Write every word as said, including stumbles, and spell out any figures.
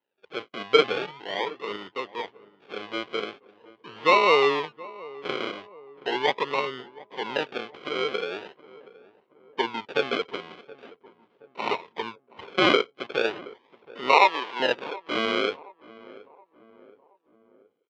Though they recommend committing surveys to determine not